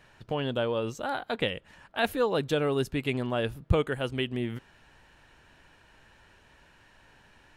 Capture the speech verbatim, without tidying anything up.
disappointed I was. Uh, okay, I feel like generally speaking in life, poker has made me